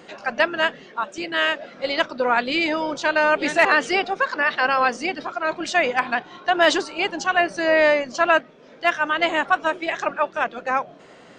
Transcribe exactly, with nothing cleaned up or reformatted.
قدمنا اعطينا اللي نقدروا عليه وان شاء الله ربي يسهل. زيد وفقنا احنا راه زيد وفقنا على كل شيء. احنا ثم جزئيات ان شاء الله ان شاء الله تلقى معناها فضها في اقرب الاوقات وكهو.